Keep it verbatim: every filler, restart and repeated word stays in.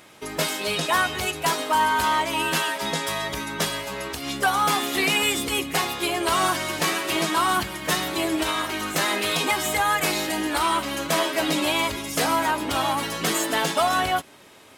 Слегка компании, что в жизни как кино, как кино, как кино. За меня все решено, только мне все равно. Мы с тобою